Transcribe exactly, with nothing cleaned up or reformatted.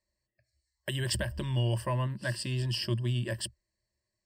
Are you expecting more from him next season? Should we expect